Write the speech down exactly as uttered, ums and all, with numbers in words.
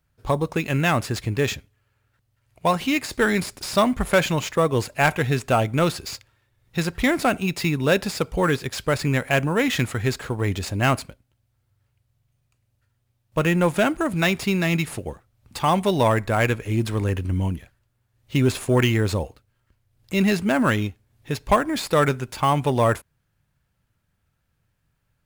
publicly announce his condition. While he experienced some professional struggles after his diagnosis, his appearance on E T led to supporters expressing their admiration for his courageous announcement. But in November of nineteen ninety-four, Tom Villard died of AIDS-related pneumonia. He was forty years old. In his memory, his partner started the Tom Villard